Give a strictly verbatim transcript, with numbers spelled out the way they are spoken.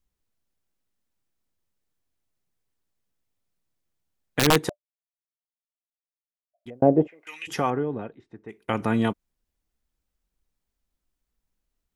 Evet. Genelde çünkü onu çağırıyorlar, işte, tekrardan yap